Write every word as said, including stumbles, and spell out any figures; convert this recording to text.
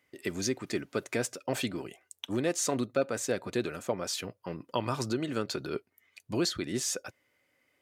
et vous écoutez le podcast Amphigouri. Vous n'êtes sans doute pas passé à côté de l'information. En, en mars deux mille vingt-deux, Bruce Willis a